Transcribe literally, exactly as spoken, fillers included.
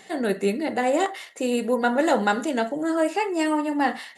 Nổi tiếng ở đây á, thì bún mắm với lẩu mắm thì nó cũng hơi khác nhau, nhưng mà